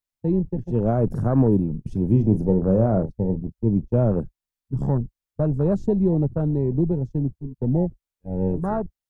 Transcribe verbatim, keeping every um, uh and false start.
שראה את חמואל של ויז'ניץ בלוויה, שרבדצקביץ' שר. נכון. בלוויה של יהונתן לובר, השם ייקום דמו, עמד